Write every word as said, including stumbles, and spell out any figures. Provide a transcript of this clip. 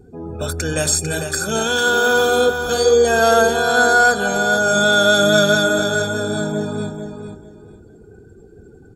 Baklas na kapalaran.